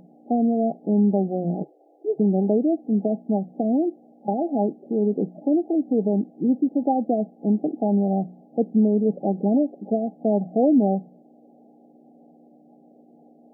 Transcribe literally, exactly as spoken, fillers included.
formula in the world. Using the latest intestinal science, By Heart created a clinically proven, easy-to-digest infant formula that's made with organic grass-fed whole milk